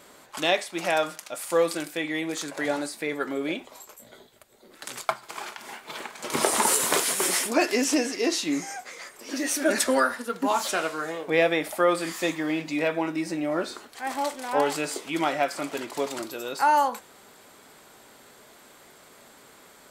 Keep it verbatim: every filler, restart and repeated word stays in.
Next, we have a Frozen figurine, which is Brianna's favorite movie. What is his issue? He just tore the box out of her hand. We have a Frozen figurine. Do you have one of these in yours? I hope not. Or is this, you might have something equivalent to this. Oh.